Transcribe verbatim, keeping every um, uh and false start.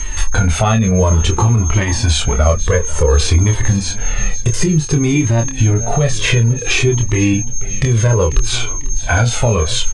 Confining one to commonplaces without breadth or significance, it seems to me that your question should be developed as follows.